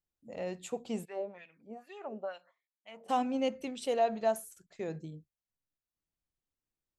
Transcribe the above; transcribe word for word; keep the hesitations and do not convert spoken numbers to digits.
Eee, çok izleyemiyorum. İzliyorum da, eee, tahmin ettiğim şeyler biraz sıkıyor diyeyim.